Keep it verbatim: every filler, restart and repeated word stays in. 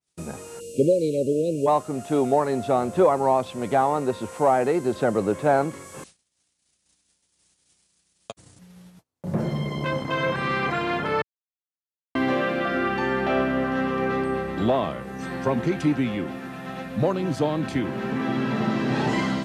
Good morning, everyone. Welcome to Mornings on two. I'm Ross McGowan. This is Friday, December the tenth. Live from K T V U, Mornings on two.